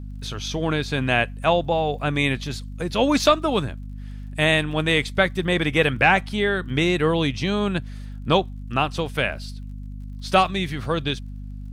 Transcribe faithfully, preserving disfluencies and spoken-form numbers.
or soreness in that elbow. I mean, it's just, it's always something with him. And when they expected maybe to get him back here mid, early June, nope, not so fast. Stop me if you've heard this